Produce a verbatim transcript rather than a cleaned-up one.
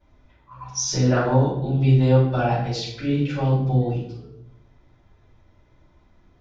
Se grabó un video para "Spiritual Void".